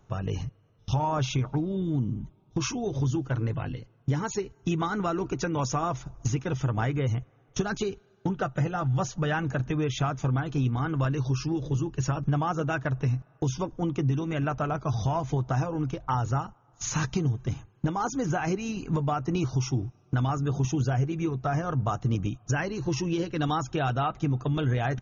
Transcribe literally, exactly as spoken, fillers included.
वाले हैं। खाशिऊन, खुशू व खुजू करने वाले। यहां से ईमान वालों के चंद औसाफ जिक्र फरमाए गए हैं। चुनांचे उनका पहला वस्फ बयान करते हुए इरशाद फरमाया कि ईमान वाले खुशू व खुजू के साथ नमाज अदा करते हैं। उस वक्त उनके दिलों में अल्लाह ताला का खौफ होता है और उनके आज़ा साकिन होते हैं। नमाज में ज़ाहिरी व बातिनी खुशू, नमाज में खुशू ज़ाहिरी भी होता है और बातिनी भी। ज़ाहिरी खुशू यह है कि नमाज के आदाब की मुकम्मल रियायत